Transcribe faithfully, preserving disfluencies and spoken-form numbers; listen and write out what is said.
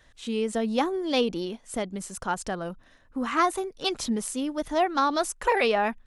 "She is a young lady," said Missus Costello, "who has an intimacy with her mamma's courier."